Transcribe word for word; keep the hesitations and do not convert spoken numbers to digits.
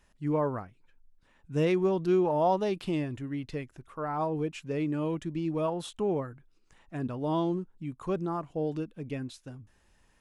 You are right. They will do all they can to retake the corral which they know to be well stored, and alone you could not hold it against them.